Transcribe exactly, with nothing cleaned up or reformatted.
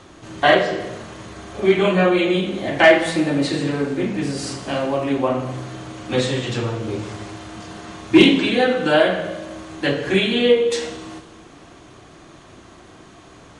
Types, we don't have any uh, types in the message driven bit. This is uh, only one message driven bit. Be clear that the create